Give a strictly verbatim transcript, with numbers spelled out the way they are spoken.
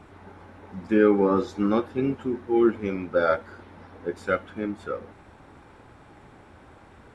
There was nothing to hold him back except himself.